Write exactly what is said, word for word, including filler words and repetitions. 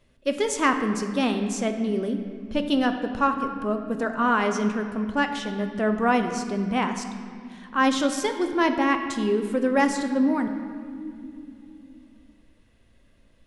"If this happens again," said Neelie, picking up the pocketbook with her eyes and her complexion at their brightest and best, "I shall sit with my back to you for the rest of the morning."